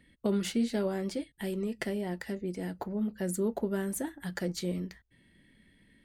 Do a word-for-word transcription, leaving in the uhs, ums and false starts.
Omushaija wangye aine eka yakabiri ahakuba omukazi w'okubanza akagyenda.